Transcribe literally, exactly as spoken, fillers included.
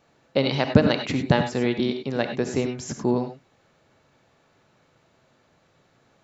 and it happened like three times already in like the same school.